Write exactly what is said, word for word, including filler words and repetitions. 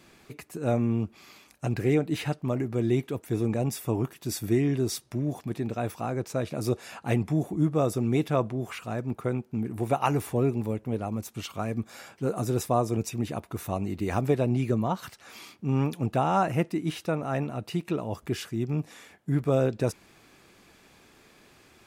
Ähm, André und ich hatten mal überlegt, ob wir so ein ganz verrücktes, wildes Buch mit den drei Fragezeichen, also ein Buch über, so ein Metabuch schreiben könnten, wo wir alle Folgen wollten wir damals beschreiben. Also das war so eine ziemlich abgefahrene Idee. Haben wir dann nie gemacht. Und da hätte ich dann einen Artikel auch geschrieben über das